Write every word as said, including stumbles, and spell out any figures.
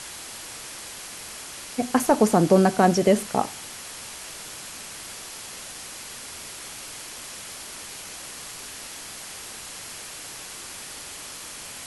え、朝子さんどんな感じですか？